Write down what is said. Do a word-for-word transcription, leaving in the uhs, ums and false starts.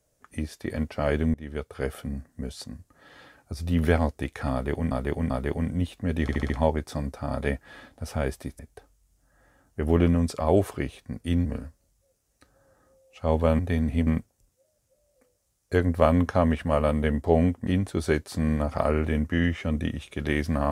ist die Entscheidung, die wir treffen müssen. Also die vertikale und alle und alle und nicht mehr die horizontale, das heißt die nicht. Wir wollen uns aufrichten in Himmel. Schau an den Himmel. Irgendwann kam ich mal an den Punkt, ihn zu setzen, nach all den Büchern, die ich gelesen habe.